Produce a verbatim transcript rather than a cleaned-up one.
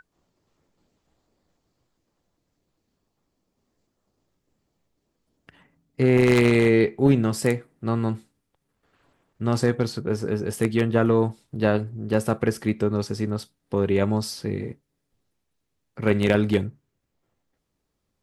Eh, uy, no sé, no, no, no sé, pero es- es- es- este guión ya lo, ya, ya está prescrito, no sé si nos podríamos eh, reñir al guión.